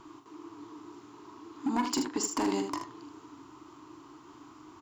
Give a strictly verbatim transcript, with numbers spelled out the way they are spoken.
мультик пистолет